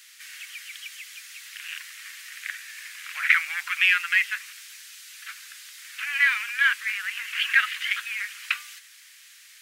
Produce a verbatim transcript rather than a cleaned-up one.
Want to come walk with me on the mesa? No, not really. I think I'll stay here.